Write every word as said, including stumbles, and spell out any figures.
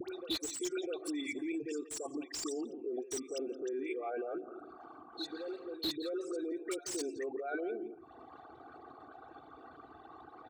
was a student of the Green Hills Public School in Sultan Bathery, Ireland. He developed an interest in programming